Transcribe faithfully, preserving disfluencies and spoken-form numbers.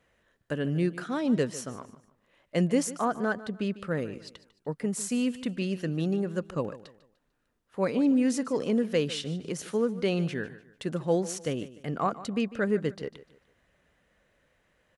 but a new kind of psalm, and this ought not to be praised or conceived to be the meaning of the poet. For any musical innovation is full of danger to the whole state and ought to be prohibited.